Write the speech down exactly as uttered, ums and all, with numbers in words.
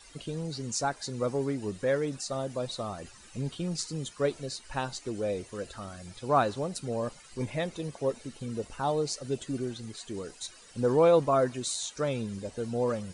The kings in Saxon revelry were buried side by side, and Kingston's greatness passed away for a time, to rise once more when Hampton Court became the palace of the Tudors and the Stuarts, and the royal barges strained at their moorings